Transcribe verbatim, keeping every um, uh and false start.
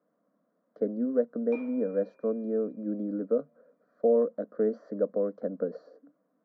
Can you recommend me a restaurant near Unilever four Acres Singapore Campus?